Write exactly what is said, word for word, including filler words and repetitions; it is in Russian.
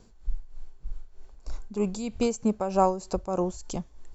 другие песни пожалуйста по русски